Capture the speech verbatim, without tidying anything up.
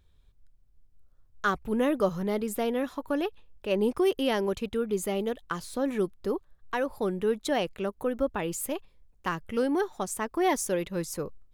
আপোনাৰ গহনা ডিজাইনাৰসকলে কেনেকৈ এই আঙঠিটোৰ ডিজাইনত আচল ৰূপটো আৰু সৌন্দৰ্য একলগ কৰিব পাৰিছে তাক লৈ মই সঁচাকৈয়ে আচৰিত হৈছোঁ।